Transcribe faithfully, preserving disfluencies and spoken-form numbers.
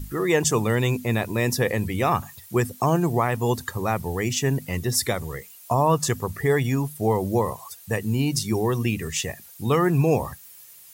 experiential learning in Atlanta and beyond, with unrivaled collaboration and discovery, all to prepare you for a world that needs your leadership. Learn more